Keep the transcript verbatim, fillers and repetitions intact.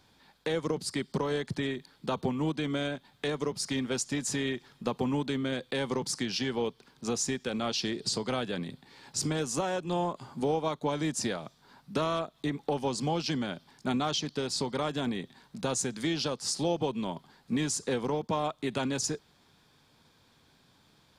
Evropski projekti, da ponudime evropski investiciji, da ponudime evropski život za site naši sograđani. Sme zajedno v ova koalicija da im ovozmožime na našite sograđani da se dvižat slobodno niz Evropa i da ne se